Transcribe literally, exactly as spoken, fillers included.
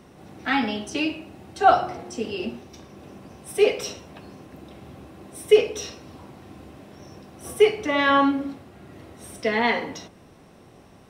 I need to talk to you. Sit. Sit. Sit down. Stand.